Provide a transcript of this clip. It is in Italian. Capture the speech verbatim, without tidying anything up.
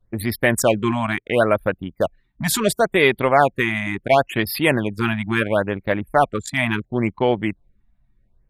resistenza al dolore e alla fatica. Ne sono state trovate tracce sia nelle zone di guerra del califfato sia in alcuni covi